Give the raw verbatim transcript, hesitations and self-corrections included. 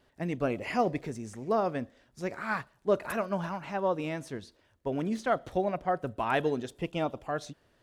anybody to hell because he's love. And it's like, ah, look, I don't know, I don't have all the answers. But when you start pulling apart the Bible and just picking out the parts